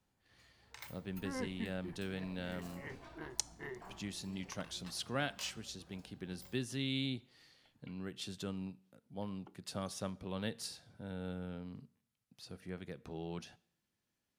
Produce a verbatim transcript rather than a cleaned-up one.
I've been busy um, doing, um, producing new tracks from scratch, which has been keeping us busy. And Rich has done one guitar sample on it. Um, so if you ever get bored,